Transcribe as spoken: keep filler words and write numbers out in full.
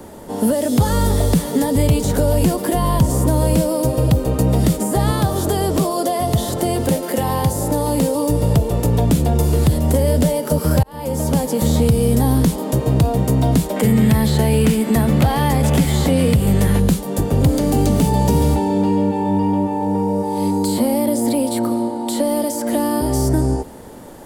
Верба над річкою красною, завжди будеш ти прекрасною. Тебе кохає сватівщина, ти наша рідна батьківщина. Через річку, через красну